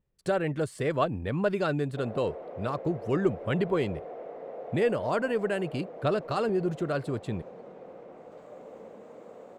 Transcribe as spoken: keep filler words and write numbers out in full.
రెస్టారెంట్లో సేవ నెమ్మదిగా అందించడంతో నాకు వొళ్ళు మండిపోయింది. నేను ఆర్డర్ ఇవ్వడానికి కలకాలం ఎదురుచూడాల్సి వచ్చింది.